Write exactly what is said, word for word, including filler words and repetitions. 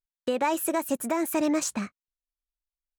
デバイスが切断されました。